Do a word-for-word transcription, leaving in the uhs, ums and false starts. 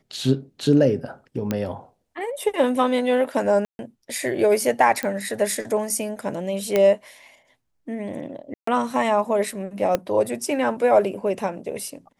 之之类的，有没有？安全方面就是可能是有一些大城市的市中心，可能那些嗯流浪汉呀或者什么比较多，就尽量不要理会他们就行。